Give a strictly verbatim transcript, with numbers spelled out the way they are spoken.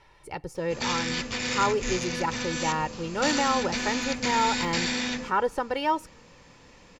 episode on how it is exactly that we know Mel, we're friends with Mel, and how does somebody else